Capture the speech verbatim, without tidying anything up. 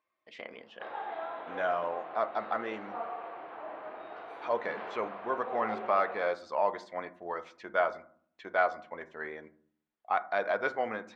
the championship. No, I, I, I mean, okay. So we're recording this podcast. It's August twenty-fourth, two thousand, two thousand twenty-three, and I, at, at this moment in